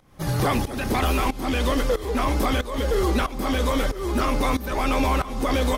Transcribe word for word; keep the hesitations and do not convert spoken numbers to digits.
Come to the para, now, come, come, now, come, come, now, come, come, now, come, the one no more, now, come, come.